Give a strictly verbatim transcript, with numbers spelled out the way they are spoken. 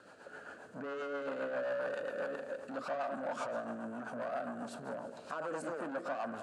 بلقاء مؤخرا نحو أسبوع. هذا الأسبوع اللقاء